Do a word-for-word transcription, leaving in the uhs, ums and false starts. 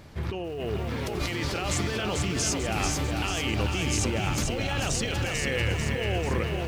Porque detrás de la noticia hay noticias. Hoy a las siete por